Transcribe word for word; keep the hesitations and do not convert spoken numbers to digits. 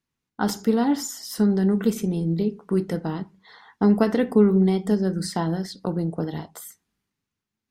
Els pilars són de nucli cilíndric vuitavat amb quatre columnetes adossades o ben quadrats.